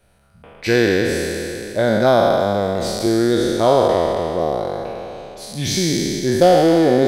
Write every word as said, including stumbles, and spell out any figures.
J and I, mysterious power. You see, is that really